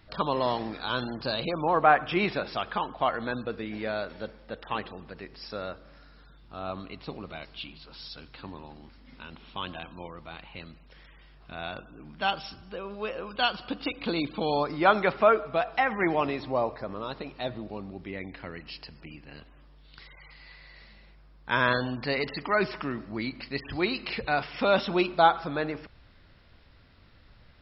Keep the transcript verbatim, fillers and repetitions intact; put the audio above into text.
come along and uh, hear more about Jesus. I can't quite remember the uh, the, the title, but it's uh, um, it's all about Jesus. So come along and find out more about him. Uh, that's that's particularly for younger folk, but everyone is welcome, and I think everyone will be encouraged to be there. And uh, it's a growth group week this week. Uh, first week back for many.